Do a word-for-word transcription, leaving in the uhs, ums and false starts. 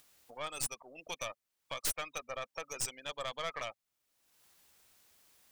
افغان زده کوونکو ته پاکستان ته د راتګ زمینه برابره کړه.